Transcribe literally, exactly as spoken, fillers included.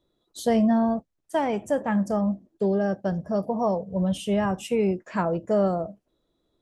所以呢，在这当中读了本科过后，我们需要去考一个